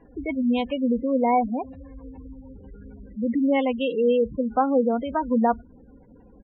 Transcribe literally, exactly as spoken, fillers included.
এতিয়া ধুনীয়াকৈ গুটিটো ওলাই আহে, বহুত ধুনীয়া লাগে। এই ফুলপাহ হৈ যাওঁতে এইবাৰ গোলাপ